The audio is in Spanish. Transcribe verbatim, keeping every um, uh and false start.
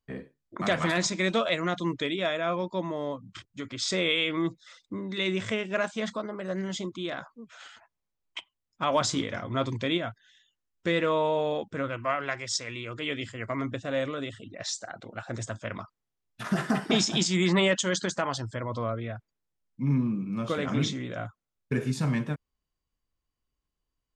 Eh, Que vale, al final el basta. secreto era una tontería, era algo como, yo qué sé, mm, le dije gracias cuando en verdad no lo sentía. Algo así era, una tontería. Pero, pero que la que se lió, que yo dije, yo cuando empecé a leerlo dije, ya está, tú, la gente está enferma. Y, si y si Disney ha hecho esto, está más enfermo todavía, Mm, no con la sé, a mí inclusividad. precisamente